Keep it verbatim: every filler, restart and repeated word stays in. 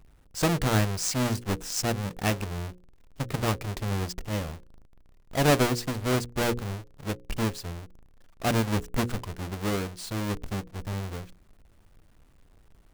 Sometimes, seized with sudden agony, he could not continue his tale. At others, his voice broken, yet piercing, uttered with difficulty the words so replete with anguish.